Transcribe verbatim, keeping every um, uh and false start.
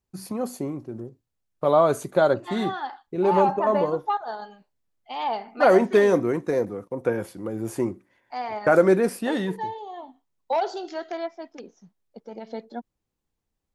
sim ou sim, entendeu? Falar, ó, esse cara aqui, Não, ele é, eu levantou a acabei não mão. falando. É, Não, mas eu assim, entendo, eu entendo, acontece, mas assim, o é, cara merecia eu isso. também, é. Hoje em dia eu teria feito isso. Eu teria feito